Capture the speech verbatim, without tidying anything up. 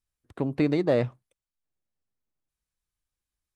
Porque eu não tenho nem ideia.